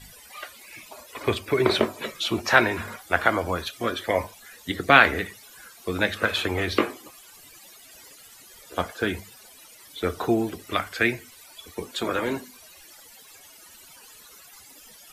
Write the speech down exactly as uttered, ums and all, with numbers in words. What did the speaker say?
Plus put in some, some tannin, like I can't remember what it's, what it's for. You could buy it, but the next best thing is black tea. So cooled black tea. So put two of them in.